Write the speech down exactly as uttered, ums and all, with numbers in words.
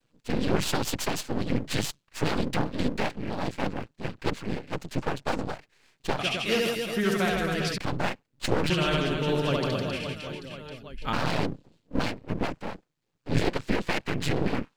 then you're so successful, you just truly don't need that in your life ever. Yeah, good for you. You have the two cards. By the way, Josh, Josh if, if Fear Factor makes to come back, George and I would both like to. I might regret that. Is it the Fear Factor Junior